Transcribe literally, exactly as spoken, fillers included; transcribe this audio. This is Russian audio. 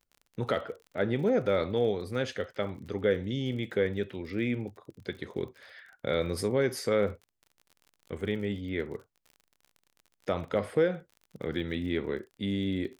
Ну как, аниме, да, но знаешь, как там другая мимика, нет ужимок вот этих вот. Э, называется "Время Евы". Там кафе "Время Евы", и